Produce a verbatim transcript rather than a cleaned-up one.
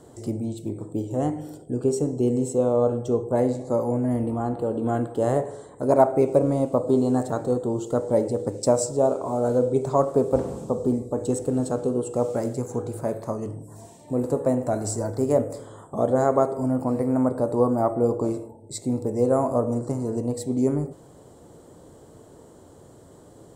के बीच भी पपी है। लोकेशन दिल्ली से और जो प्राइस का ओनर है डिमांड क्या और डिमांड क्या है। अगर आप पेपर में पपी लेना चाहते हो तो उसका प्राइस है पचास हज़ार और अगर विदाउट पेपर पपी परचेस करना चाहते हो तो उसका प्राइस है फोर्टी फाइव थाउजेंड बोले तो पैंतालीस हज़ार ठीक है। और रहा बात ओनर कॉन्टैक्ट नंबर का तो वह मैं आप लोगों को स्क्रीन पे दे रहा हूँ और मिलते हैं जल्दी नेक्स्ट वीडियो में।